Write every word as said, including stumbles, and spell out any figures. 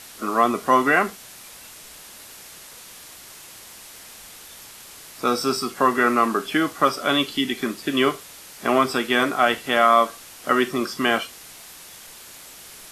and run the program. Since this is program number two, press any key to continue, and once again I have everything smashed